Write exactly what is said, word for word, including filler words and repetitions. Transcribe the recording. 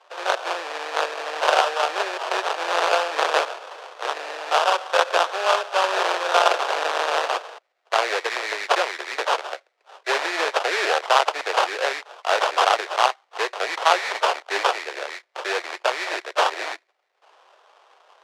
当我的命令降临的时候，我因为从我发出的慈恩而使阿里他和同他一起坚信的人脱离当日的情欲。